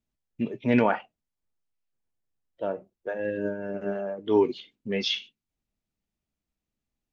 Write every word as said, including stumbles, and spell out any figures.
اتنين واحد. طيب آه، دوري. ماشي.